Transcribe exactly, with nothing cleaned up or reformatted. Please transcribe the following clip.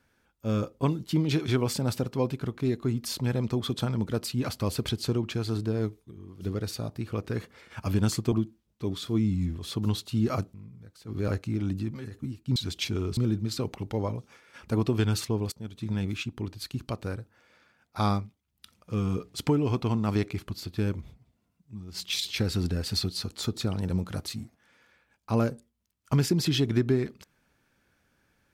On tím, že, že vlastně nastartoval ty kroky jako jít směrem tou sociální demokracií a stal se předsedou ČSSD v devadesátých letech a vynesl to tou svojí osobností a jak se jaký lidi, jakým s lidmi se obklopoval, tak ho to vyneslo vlastně do těch nejvyšších politických pater a uh, spojilo ho toho navěky v podstatě s ČSSD, se so, sociální demokracií. Ale a myslím si, že kdyby